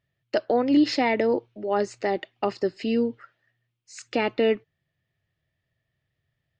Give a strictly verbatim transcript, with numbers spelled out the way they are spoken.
The only shadow was that of the few scattered